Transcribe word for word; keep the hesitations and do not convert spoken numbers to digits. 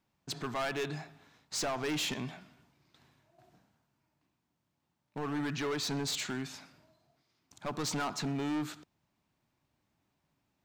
has provided salvation. Lord, we rejoice in this truth. Help us not to move